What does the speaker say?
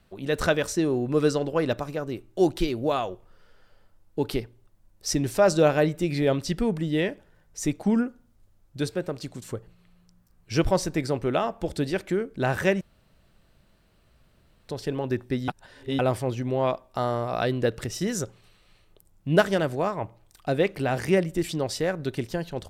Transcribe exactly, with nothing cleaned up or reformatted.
Il a traversé au mauvais endroit, il n'a pas regardé. Ok, waouh. Ok. C'est une phase de la réalité que j'ai un petit peu oubliée. C'est cool de se mettre un petit coup de fouet. Je prends cet exemple-là pour te dire que la réalité potentiellement d'être payé à la fin du mois à, à une date précise n'a rien à voir avec la réalité financière de quelqu'un qui entreprend.